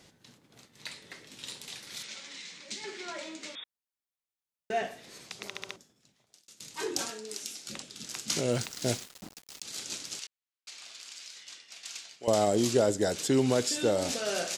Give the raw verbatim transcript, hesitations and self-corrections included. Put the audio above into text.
That. I'm done. Uh, uh. Wow, you guys got too much too stuff. Much.